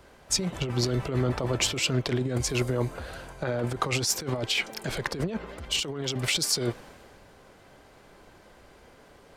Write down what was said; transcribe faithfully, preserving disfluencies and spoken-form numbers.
żeby zaimplementować sztuczną inteligencję, żeby ją e, wykorzystywać efektywnie, szczególnie żeby wszyscy